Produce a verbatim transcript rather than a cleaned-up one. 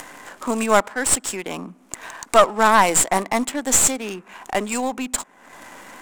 whom you are persecuting. But rise and enter the city, and you will be told